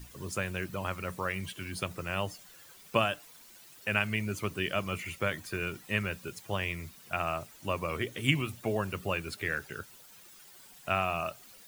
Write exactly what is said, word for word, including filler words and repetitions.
was saying they don't have enough range to do something else. But, and I mean this with the utmost respect to Emmett that's playing uh, Lobo. He, he was born to play this character. Uh,